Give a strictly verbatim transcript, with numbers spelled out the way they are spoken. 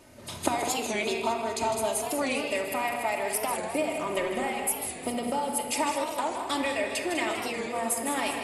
Fire Chief Randy Parker tells us three of their firefighters got bit on their legs when the bugs traveled up under their turnout gear last night.